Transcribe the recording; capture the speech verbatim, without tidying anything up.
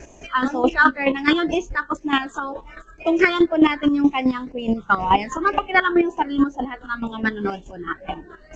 uh, social care na ngayon is tapos na. So, tunghayan po natin yung kanyang kwento. Ayan. So, mapakilala mo yung sarili mo sa lahat ng mga manonood po natin.